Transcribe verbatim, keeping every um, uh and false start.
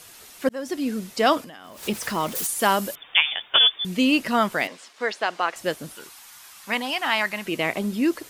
For those of you who don't know, it's called Sub, the conference for sub box businesses. Renee and I are going to be there, and you could